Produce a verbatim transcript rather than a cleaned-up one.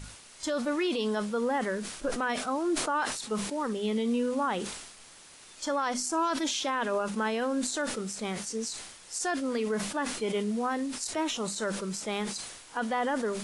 till the reading of the letter put my own thoughts before me in a new light, till I saw the shadow of my own circumstances suddenly reflected in one special circumstance of that other